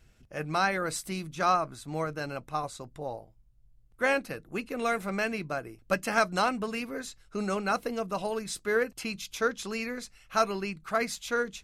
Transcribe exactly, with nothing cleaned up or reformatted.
admire a Steve Jobs more than an Apostle Paul. Granted, we can learn from anybody, but to have non-believers who know nothing of the Holy Spirit teach church leaders how to lead Christ's church